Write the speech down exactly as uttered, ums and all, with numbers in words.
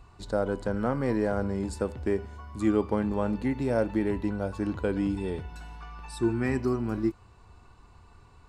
Star रचना मेरेया ने इस हफ्ते ज़ीरो पॉइंट वन की टी आर पी रेटिंग हासिल करी है। सुमेद और मलिक